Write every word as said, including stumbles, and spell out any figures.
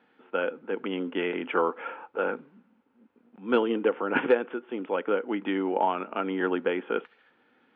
that, that we engage, or the million different events it seems like that we do on, on a yearly basis.